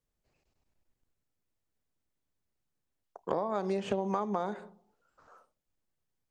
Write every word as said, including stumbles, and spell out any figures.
Ó, a minha chama Mamá.